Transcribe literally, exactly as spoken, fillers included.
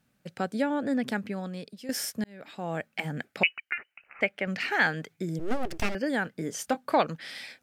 på att jag, Nina Campioni, just nu har en second hand i Modgallerian i Stockholm.